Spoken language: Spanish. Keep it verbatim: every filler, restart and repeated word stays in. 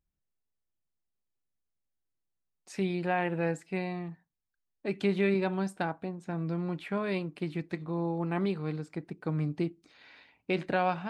Sí, la verdad es que, es que yo, digamos, estaba pensando mucho en que yo tengo un amigo de los que te comenté. Él trabaja